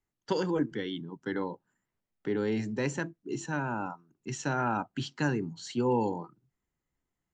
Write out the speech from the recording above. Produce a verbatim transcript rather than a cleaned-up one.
todo es golpe ahí, ¿no? Pero, pero es, da esa, esa, esa pizca de emoción.